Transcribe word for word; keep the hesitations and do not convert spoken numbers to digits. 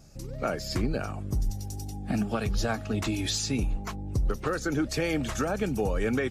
I see now. And what exactly do you see? The person who tamed Dragon Boy and made